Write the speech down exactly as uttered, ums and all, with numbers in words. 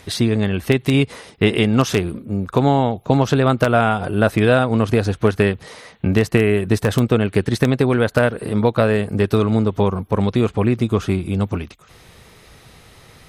siguen en el CETI, eh, eh, no sé, ¿cómo, cómo se levanta la, la ciudad unos días después de, de, este, de este asunto en el que tristemente vuelve a estar en boca de, de todo el mundo por, por motivos políticos y, y no políticos?